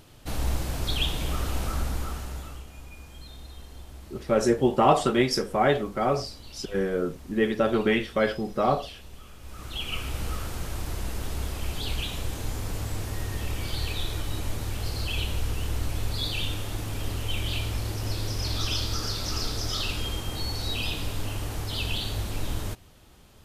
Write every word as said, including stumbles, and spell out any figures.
Fazer contatos também, que você faz, no caso. Você inevitavelmente faz contatos.